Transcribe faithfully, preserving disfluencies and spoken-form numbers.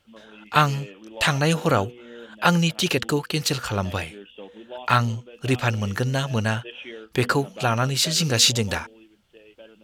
आं थांनाय हराव आंनि टिकेटखौ केन्सेल खालामबाय। आं रिफान्ड मोनगोन ना मोना बेखौ लानानैसो जिंगा सिदों दा।